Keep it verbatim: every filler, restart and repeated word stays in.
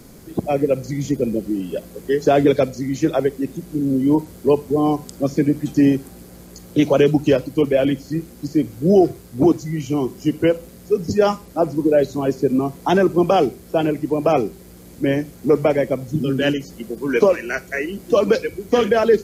Agel a dirigé comme dans le pays. C'est Agel qui a dirigé avec l'équipe nous, l'opprend, l'ancien député, et quoi des bouquets à Tito Alexis, qui c'est gros, gros dirigeant du peuple. Je dis, on a dit que la nation haïtienne, Anel prend balle, c'est Anel qui prend balle. Mais l'autre bagaille qui a dit. Tolbe Alexis qui peut le faire la caille. Tolbe Alexis.